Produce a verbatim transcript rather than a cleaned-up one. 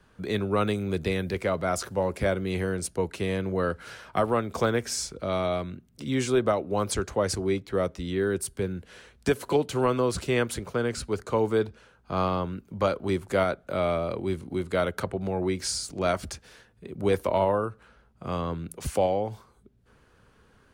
in running the Dan Dickau Basketball Academy here in Spokane, where I run clinics um, usually about once or twice a week throughout the year. It's been difficult to run those camps and clinics with COVID, um, but we've got uh, we've we've got a couple more weeks left with our um, fall